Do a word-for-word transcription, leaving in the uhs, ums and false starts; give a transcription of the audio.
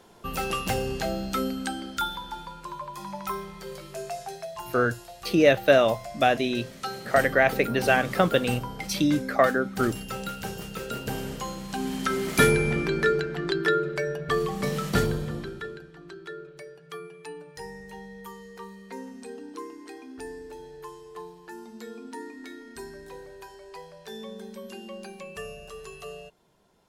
For T F L by the cartographic design company T. Carter Group.